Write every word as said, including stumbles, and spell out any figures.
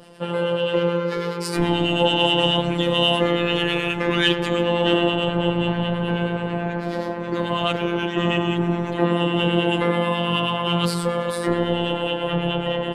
나를 인도하소서.